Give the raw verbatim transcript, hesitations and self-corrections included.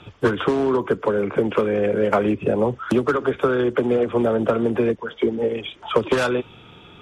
del sur o que por el centro de, de Galicia, ¿no? Yo creo que esto depende fundamentalmente de cuestiones sociales